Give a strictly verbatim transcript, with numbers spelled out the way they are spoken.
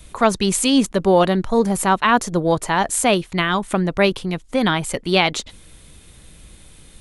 Crosby seized the board and pulled herself out of the water, safe now from the breaking of thin ice at the edge.